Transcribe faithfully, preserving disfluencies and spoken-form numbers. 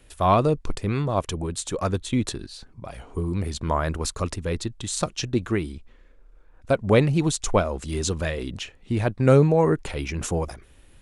His father put him afterwards to other tutors, by whom his mind was cultivated to such a degree, that when he was twelve years of age he had no more occasion for them.